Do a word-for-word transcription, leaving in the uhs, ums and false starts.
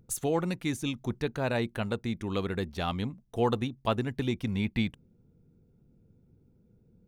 സ്ഫോടനക്കേസിൽ കുറ്റക്കാരായി കണ്ടെത്തിയിട്ടുള്ളവരുടെ ജാമ്യം കോടതി പതിനെട്ടിലേക്ക് നീട്ടി